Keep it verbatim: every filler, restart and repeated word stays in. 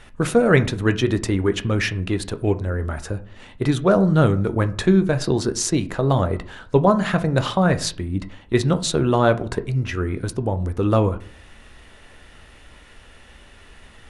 Referring to the rigidity which motion gives to ordinary matter, it is well known that when two vessels at sea collide, the one having the higher speed is not so liable to injury as the one with the lower.